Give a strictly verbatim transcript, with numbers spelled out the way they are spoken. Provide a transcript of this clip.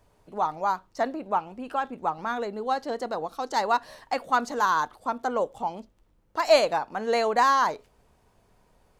ผิดหวังว่ะฉันผิดหวังพี่ก้อยผิดหวังมากเลยนึกว่าเชอจะแบบว่าเข้าใจว่าไอ้ความฉลาดความตลกของพระเอกอ่ะมันเร็วได้